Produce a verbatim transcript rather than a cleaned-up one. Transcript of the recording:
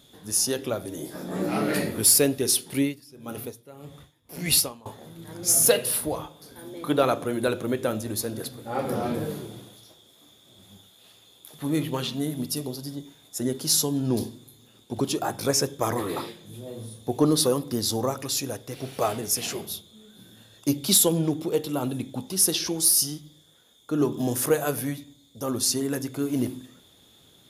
des siècles à venir. Amen. Le Saint-Esprit se manifestant puissamment. Amen. Sept fois que dans, la première, dans le premier temps dit le Saint-Esprit. Vous pouvez imaginer, mais tiens comme ça, tu dis, Seigneur, qui sommes-nous pour que tu adresses cette parole-là? Pour que nous soyons tes oracles sur la terre pour parler de ces choses. Et qui sommes-nous pour être là en train d'écouter ces choses-ci que le, mon frère a vues dans le ciel? Il a dit que il